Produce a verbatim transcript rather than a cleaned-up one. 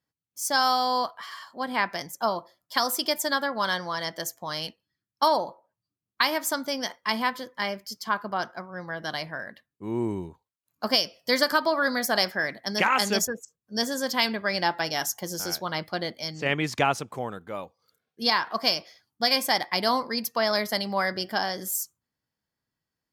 So what happens? Oh, Kelsey gets another one-on-one at this point. Oh, I have something that I have to, I have to talk about a rumor that I heard. Ooh. Okay. There's a couple rumors that I've heard, and this, and this is, this is a time to bring it up, I guess. Cause this All is right. when I put it in Sammy's gossip corner. Go. Yeah. Okay. Like I said, I don't read spoilers anymore because